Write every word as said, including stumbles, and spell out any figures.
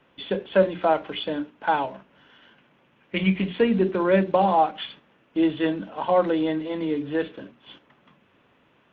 seventy-five percent power. And you can see that the red box is in hardly in any existence.